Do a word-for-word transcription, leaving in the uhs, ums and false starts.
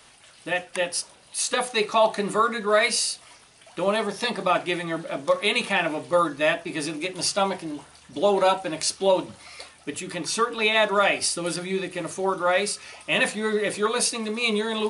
that that's stuff they call converted rice. Don't ever think about giving a, a, any kind of a bird that, because it'll get in the stomach and blow it up and explode. But you can certainly add rice, those of you that can afford rice. And if you're if you're listening to me and you're in